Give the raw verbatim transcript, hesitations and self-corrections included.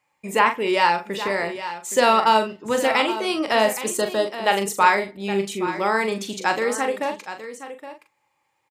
Exactly, yeah, for exactly, sure. Yeah, for so, sure. Um, was so, there anything um, uh, was there specific anything, uh, that inspired you to learn and teach others how to cook? Others how to cook?